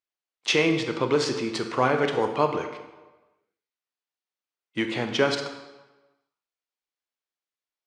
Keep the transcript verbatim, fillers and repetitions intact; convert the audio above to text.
Change the publicity to private or public. You can just